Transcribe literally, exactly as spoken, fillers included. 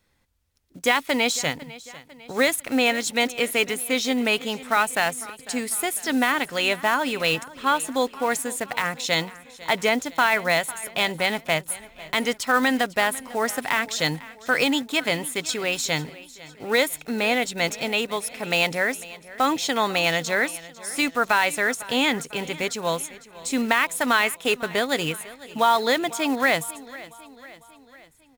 Definition. Risk management is a decision-making process to systematically evaluate possible courses of action, identify risks and benefits, and determine the best course of action for any given situation. Risk management enables commanders, functional managers, supervisors, and individuals to maximize capabilities while limiting risks.